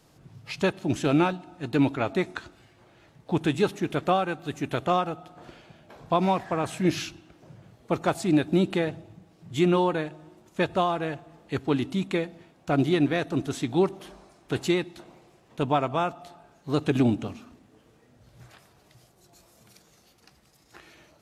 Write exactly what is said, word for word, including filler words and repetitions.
shtet funksional e demokratik, ku të gjithë qytetarët dhe qytetarët, pa marrë parasysh përkatësinë etnike, gjinore, fetare e politike, ta ndjenë vetëm të sigurt, të qetë, të barabartë dhe të lumtur.